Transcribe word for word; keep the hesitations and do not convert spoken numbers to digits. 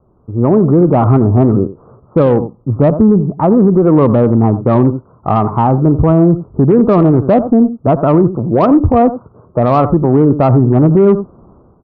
He only really got Hunter Henry. So, Zepi, I think he did a little better than Mac Jones um, has been playing. He didn't throw an interception. That's at least one plus that a lot of people really thought he was going to do.